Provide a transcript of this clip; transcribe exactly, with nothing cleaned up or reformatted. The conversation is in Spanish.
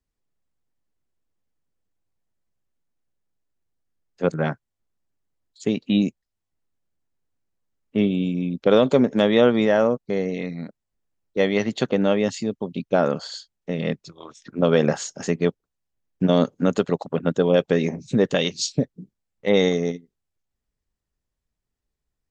Es verdad. Sí, y, y perdón que me, me había olvidado que, que habías dicho que no habían sido publicados eh, tus novelas, así que no, no te preocupes, no te voy a pedir detalles. Eh,